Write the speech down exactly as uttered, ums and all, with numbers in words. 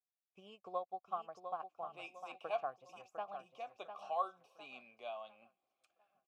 The global commerce the global platform they, they supercharges kept, your selling. He kept the card theme going.